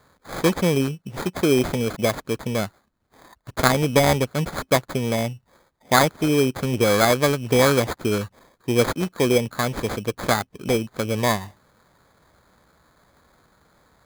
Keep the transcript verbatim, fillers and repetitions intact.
Fortunately, the situation was desperate enough. A tiny band of unsuspecting men, quietly awaiting the arrival of their rescuer, who was equally unconscious of the trap laid for them all.